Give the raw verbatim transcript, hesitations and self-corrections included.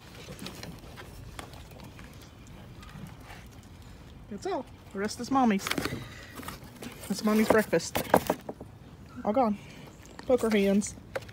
That's all. The rest is mommy's. That's mommy's breakfast. All gone. Poker hands.